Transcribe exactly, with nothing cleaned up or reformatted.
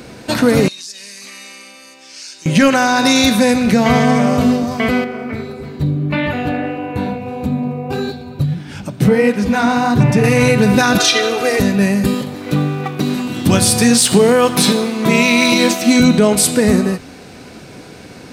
crazy. You're not even gone. I pray there's not a day without you in it. What's this world to me if you don't spin it?